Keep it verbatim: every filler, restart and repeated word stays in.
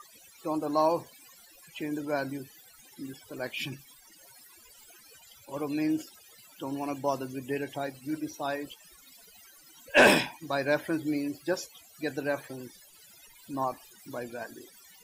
don't allow to change the value in this selection. Auto means don't want to bother with data type, you decide. By reference means just get the reference, not by value.